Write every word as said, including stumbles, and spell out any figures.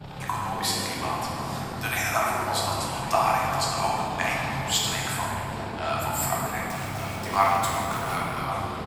Is het klimaat. De reden daarvoor was dat Ontario, dat is de oude mijnstreek van, uh, van Frankrijk, die waren natuurlijk